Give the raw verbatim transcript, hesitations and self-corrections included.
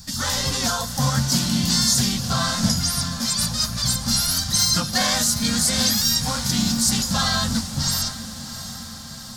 Radio fourteen, C Fun. The best music, fourteen C Fun.